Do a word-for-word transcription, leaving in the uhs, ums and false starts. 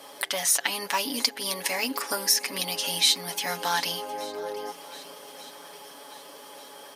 I invite you to be in very close communication with your body.